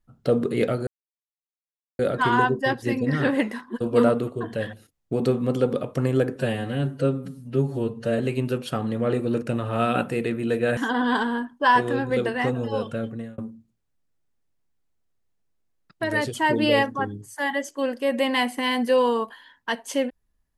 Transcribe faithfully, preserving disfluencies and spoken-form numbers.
तब ये अगर हाँ, अकेले को आप जब फेंक देते ना, सिंगल बेड हो तो तो। बड़ा दुख होता है। वो तो मतलब अपने लगता है ना, तब दुख होता है, लेकिन जब सामने वाले को लगता है ना, हाँ तेरे भी लगा है, हाँ, साथ तो में पिट मतलब रहे हैं कम हो तो। जाता है अपने आप। पर जैसे अच्छा स्कूल भी है, लाइफ बहुत थी। सारे स्कूल के दिन ऐसे हैं जो अच्छे